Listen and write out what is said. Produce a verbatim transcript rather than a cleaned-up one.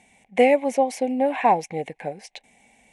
There was also no house near the coast,